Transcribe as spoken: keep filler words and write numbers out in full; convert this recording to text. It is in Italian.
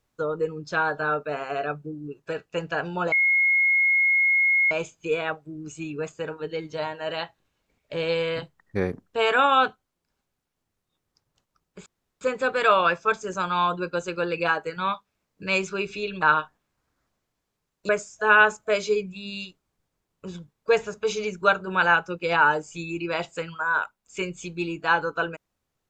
stato denunciata per, abu- per tenta- molestie e abusi, queste robe del genere. Eh, Ok. Però senza però, e forse sono due cose collegate, no? Nei suoi film ha questa specie di, s- questa specie di sguardo malato che ha, si riversa in una sensibilità totalmente